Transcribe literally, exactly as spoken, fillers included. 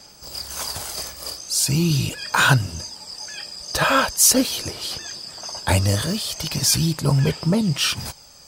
Sieh an! Tatsächlich! Eine richtige Siedlung mit Menschen.